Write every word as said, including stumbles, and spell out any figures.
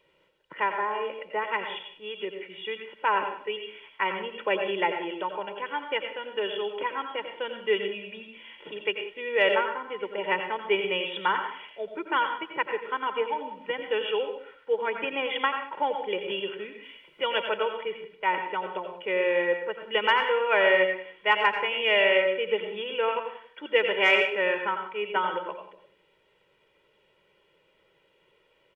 travaillent d'arrache-pied depuis jeudi passé à nettoyer la ville. Donc, on a quarante personnes de jour, quarante personnes de nuit qui effectuent euh, l'ensemble des opérations de déneigement. On peut penser que ça peut prendre environ une dizaine de jours pour un déneigement complet des rues si on n'a pas d'autres précipitations. Donc, euh, possiblement, là, euh, vers la fin euh, février, là, tout devrait être euh, rentré dans l'ordre.